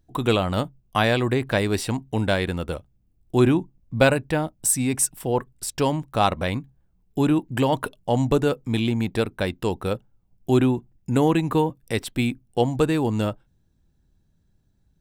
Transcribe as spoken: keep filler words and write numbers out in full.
തോക്കുകളാണ് അയാളുടെ കൈവശം ഉണ്ടായിരുന്നത്, ഒരു ബെറെറ്റ സിഎക്സ് ഫോർ സ്റ്റോം കാർബൈൻ, ഒരു ഗ്ലോക്ക് ഒമ്പത് മില്ലിമീറ്റർ കൈത്തോക്ക്, ഒരു നോറിങ്കോ എച്ച്പി ഒമ്പതേ ഒന്ന്